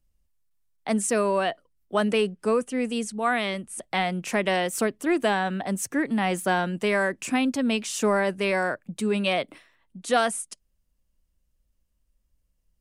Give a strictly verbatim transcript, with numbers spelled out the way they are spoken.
And so when they go through these warrants and try to sort through them and scrutinize them, they are trying to make sure they're doing it just